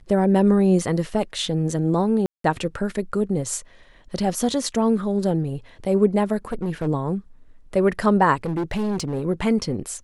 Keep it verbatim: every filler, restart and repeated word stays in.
There are memories and affections and longings after perfect goodness that have such a strong hold on me they would never quit me for long. They would come back and be pain to me, repentance.